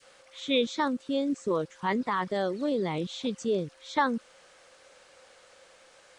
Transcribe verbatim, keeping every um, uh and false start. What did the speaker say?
是上天所传达的未来事件。上